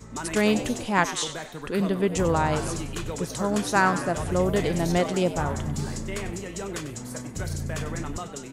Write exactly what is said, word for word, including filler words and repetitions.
strained to catch, to individualize, the tone sounds that floated in a medley about him.